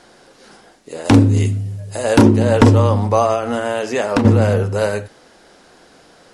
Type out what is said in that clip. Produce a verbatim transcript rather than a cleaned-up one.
Ja dic, és que són bones i altres de...